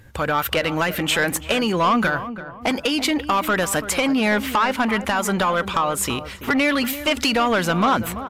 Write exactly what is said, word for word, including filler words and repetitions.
put off getting life insurance any longer. An agent offered us a ten-year, five hundred thousand dollars policy for nearly fifty dollars a month.